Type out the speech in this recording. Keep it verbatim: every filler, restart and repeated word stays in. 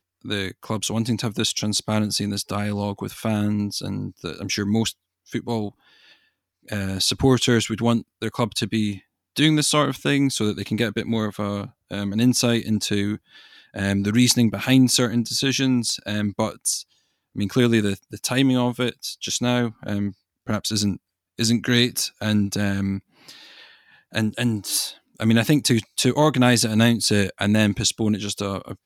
the clubs wanting to have this transparency and this dialogue with fans, and that I'm sure most football uh, supporters would want their club to be doing this sort of thing so that they can get a bit more of a um, an insight into um, the reasoning behind certain decisions. Um, but I mean, clearly the, the timing of it just now um, perhaps isn't isn't great, and um, and and I mean, I think to to organise it, announce it, and then postpone it just a, a